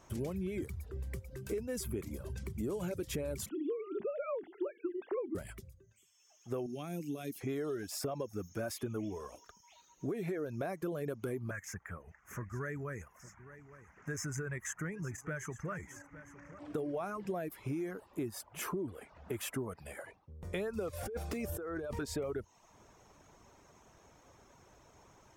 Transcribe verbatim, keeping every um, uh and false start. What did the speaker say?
one year. In this video, you'll have a chance to The wildlife here is some of the best in the world. We're here in Magdalena Bay, Mexico, for gray whales. This is an extremely special place. The wildlife here is truly extraordinary. In the fifty-third episode of